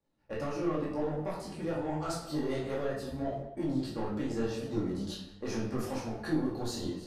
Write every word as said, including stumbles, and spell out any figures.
est un jeu indépendant particulièrement inspiré et relativement unique dans le paysage vidéoludique, et je ne peux franchement que vous le conseiller.